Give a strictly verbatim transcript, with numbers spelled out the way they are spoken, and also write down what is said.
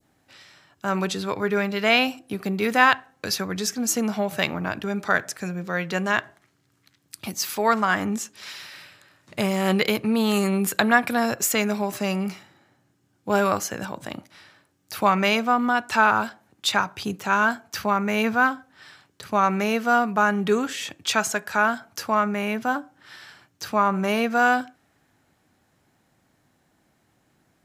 um, which is what we're doing today. You can do that. So we're just going to sing the whole thing. We're not doing parts because we've already done that. It's four lines. And it means, I'm not going to say the whole thing. Well, I will say the whole thing. Twameva mata chapita twameva. Twameva bandush chasaka twameva. Twameva